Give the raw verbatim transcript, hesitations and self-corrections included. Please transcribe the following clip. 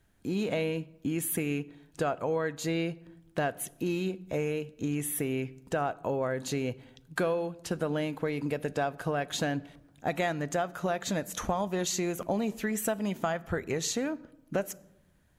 E A E C dot org. That's E A E C dot org. Go to the link where you can get the Dove Collection. Again, the Dove Collection, it's twelve issues, only three dollars and seventy-five cents per issue. That's